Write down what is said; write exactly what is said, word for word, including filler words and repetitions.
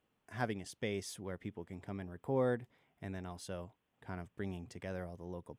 having a space where people can come and record, and then also kind of bringing together all the local